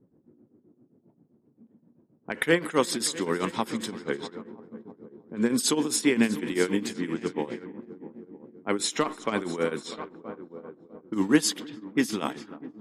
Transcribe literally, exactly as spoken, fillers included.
I came across this story on Huffington Post and then saw the C N N video and interview with the boy. I was struck by the words, who risked his life